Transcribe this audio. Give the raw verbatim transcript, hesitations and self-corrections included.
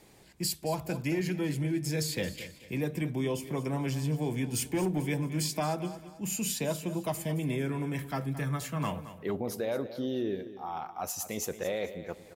exporta desde dois mil e dezessete. Ele atribui aos programas desenvolvidos pelo governo do estado o sucesso do café mineiro no mercado internacional. Eu considero que a assistência técnica,